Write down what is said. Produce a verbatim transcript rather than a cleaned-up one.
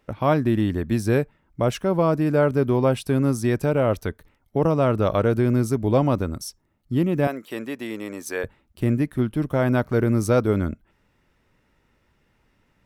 Hal diliyle bize, başka vadilerde dolaştığınız yeter artık, oralarda aradığınızı bulamadınız. Yeniden kendi dininize, kendi kültür kaynaklarınıza dönün.